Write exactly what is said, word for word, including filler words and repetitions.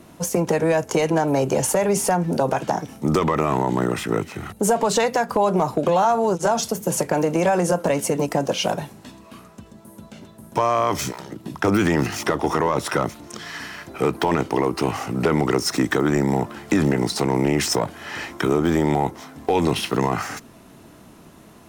intervjua tjedna Medija servisa. Dobar dan. Dobar dan vama i vaši večer. Za početak odmah u glavu, zašto ste se kandidirali za predsjednika države? Pa, kad vidim kako Hrvatska tone, poglavito demografski, kad vidimo izmjenu stanovništva, kada vidimo odnos prema